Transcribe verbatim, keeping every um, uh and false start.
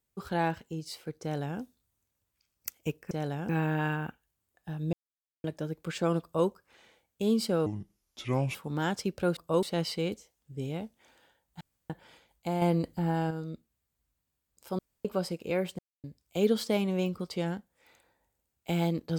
wil graag iets vertellen. Ik vertellen uh, uh, dat ik persoonlijk ook in zo'n transformatieproces zit. Weer. Uh, en um, van de week was ik eerst naar een edelstenenwinkeltje. En dat